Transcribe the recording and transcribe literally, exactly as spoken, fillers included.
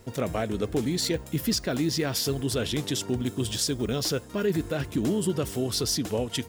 o trabalho da polícia e fiscalize a ação dos agentes públicos de segurança para evitar que o uso da força se volte